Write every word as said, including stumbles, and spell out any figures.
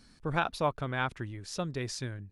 Perhaps I'll come after you someday soon.